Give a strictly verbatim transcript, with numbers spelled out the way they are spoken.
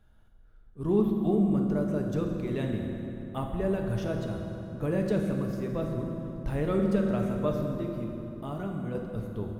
रोज ओम मंत्राचा जप केल्याने आपल्याला घशाच्या, गळ्याच्या समस्येपासून, थायरॉईडच्या त्रासापासून देखील आराम मिळत असतो.